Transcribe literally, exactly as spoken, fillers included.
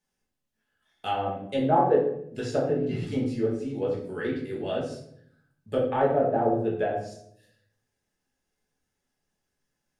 Um, and not that the stuff that he did against U S C wasn't great, it was, but I thought that was the best